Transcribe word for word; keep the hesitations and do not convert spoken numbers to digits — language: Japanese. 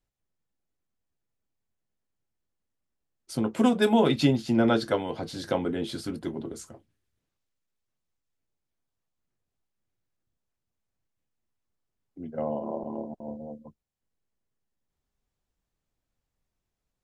そのプロでもいちにちななじかんもはちじかんも練習するということですか？いやー